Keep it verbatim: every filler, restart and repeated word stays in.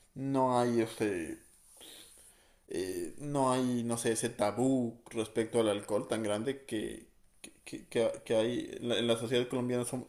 No hay este, eh, no hay, no sé, ese tabú respecto al alcohol tan grande que, que, que- que hay en la, en la sociedad colombiana. som-